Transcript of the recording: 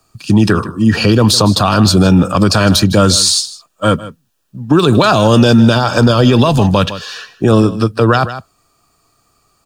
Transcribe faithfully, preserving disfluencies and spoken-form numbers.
you can either, you hate him sometimes, and then other times he does uh, really well, and then now, and now you love him. But, you know, the, the rap